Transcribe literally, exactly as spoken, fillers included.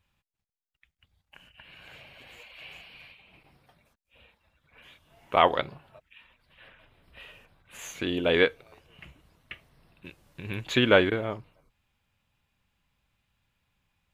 Está bueno. Sí, la idea. Ujú, sí, la idea.